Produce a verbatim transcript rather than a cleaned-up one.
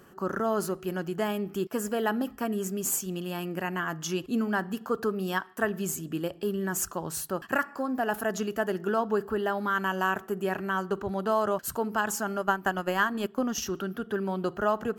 corroso, pieno di denti, che svela meccanismi simili a ingranaggi, in una dicotomia tra il visibile e il nascosto. Racconta la fragilità del globo e quella umana all'arte di Arnaldo Pomodoro, scomparso a novantanove anni e conosciuto in tutto il mondo proprio